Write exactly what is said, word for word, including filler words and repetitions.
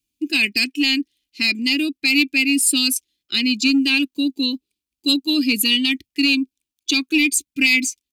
कार्टांतल्यान habanero peri peri sauce आनी Jindal cocoa cocoa hazelnut cream chocolate spreads